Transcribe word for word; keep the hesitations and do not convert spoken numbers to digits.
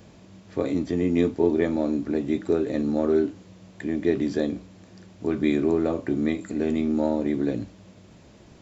for instance, new programme on pedagogical and moral curricular design will be rolled out to make learning more relevant